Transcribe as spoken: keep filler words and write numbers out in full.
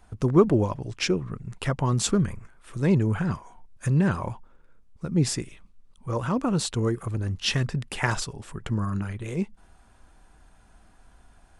The Wibblewobble children kept on swimming, for they knew how. And now, let me see. Well, how about a story of an enchanted castle for tomorrow night, eh?